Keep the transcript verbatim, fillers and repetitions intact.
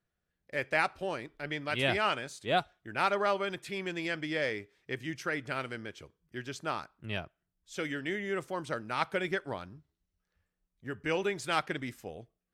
At that point, I mean, let's yeah. be honest. Yeah. You're not a relevant team in the N B A if you trade Donovan Mitchell. You're just not. Yeah. So your new uniforms are not going to get run. Your building's not going to be full.